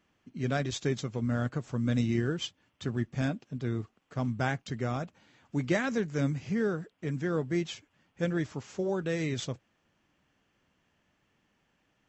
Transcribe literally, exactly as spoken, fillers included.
United States of America for many years to repent and to come back to God. We gathered them here in Vero Beach, Henry, for four days of